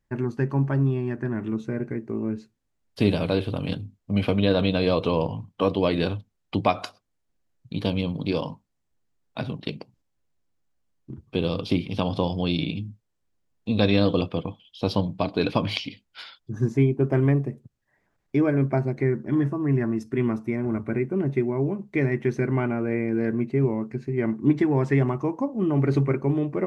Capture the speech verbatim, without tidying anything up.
tenerlos de compañía y a tenerlos cerca y todo eso. Sí, la verdad que yo también. En mi familia también había otro Rottweiler, Tupac, y también murió hace un tiempo. Pero sí, estamos todos muy encariñados con los perros. O sea, son parte de la familia. Sí, totalmente. Igual me pasa que en mi familia mis primas tienen una perrita, una chihuahua, que de hecho es hermana de, de mi chihuahua, que se llama, mi chihuahua se llama Coco, un nombre súper común, pero